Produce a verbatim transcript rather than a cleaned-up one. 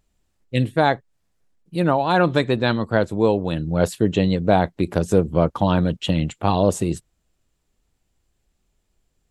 In fact, you know, I don't think the Democrats will win West Virginia back because of uh, climate change policies.